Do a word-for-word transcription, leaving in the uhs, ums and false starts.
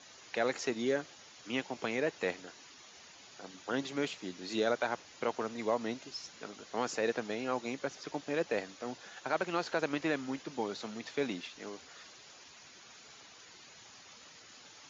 aquela que seria minha companheira eterna, a mãe dos meus filhos, e ela estava procurando igualmente, de forma séria também, alguém para ser seu companheiro eterno. Então, acaba que nosso casamento ele é muito bom, eu sou muito feliz. Eu